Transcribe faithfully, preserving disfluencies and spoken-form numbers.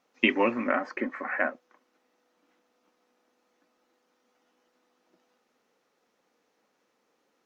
He wasn't asking for help.